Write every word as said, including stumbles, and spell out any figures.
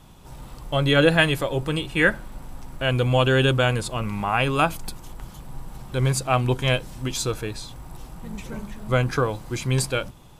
On the other hand, if I open it here and the moderator band is on my left, that means I'm looking at which surface? Ventral. Ventral, which means that